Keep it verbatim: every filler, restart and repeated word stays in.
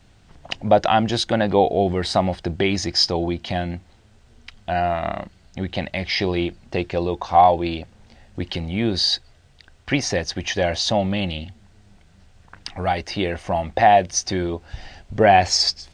but I'm just gonna go over some of the basics so we can uh, we can actually take a look how we we can use presets, which there are so many right here, from pads to brass